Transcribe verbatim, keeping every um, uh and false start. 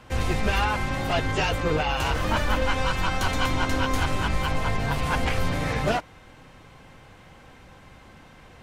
कितना पचास तुला